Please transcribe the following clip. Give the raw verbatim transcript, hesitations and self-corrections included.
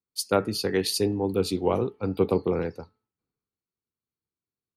Ha estat i segueix sent molt desigual en tot el planeta.